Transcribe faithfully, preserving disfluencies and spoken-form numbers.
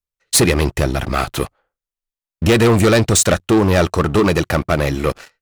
seriamente allarmato. Diede un violento strattone al cordone del campanello